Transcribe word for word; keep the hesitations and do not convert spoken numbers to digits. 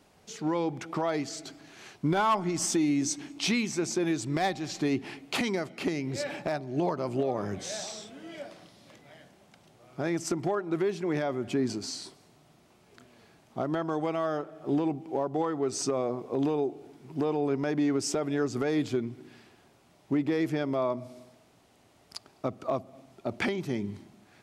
robed Christ. Now he sees Jesus in his majesty, King of kings and Lord of lords. I think it's important, the vision we have of Jesus. I remember when our little our boy was uh, a little little, and maybe he was seven years of age, and we gave him a, a, a, a painting